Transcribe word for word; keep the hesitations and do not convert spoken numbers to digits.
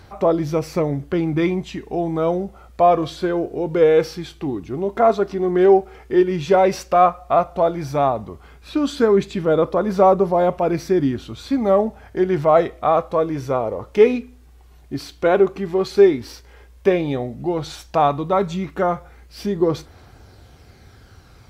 atualização pendente ou não para o seu O B S Studio. No caso aqui no meu, ele já está atualizado. Se o seu estiver atualizado, vai aparecer isso. Se não, ele vai atualizar, ok? Espero que vocês tenham gostado da dica. Se gostaram,